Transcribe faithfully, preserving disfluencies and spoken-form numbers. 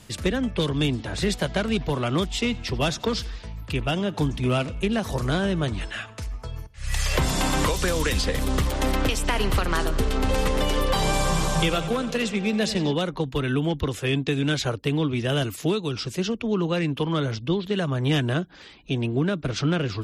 Esperan tormentas esta tarde y por la noche, chubascos que van a continuar en la jornada de mañana. COPE Ourense. Estar informado. Evacúan tres viviendas en Obarco por el humo procedente de una sartén olvidada al fuego. El suceso tuvo lugar en torno a las dos de la mañana y ninguna persona resultó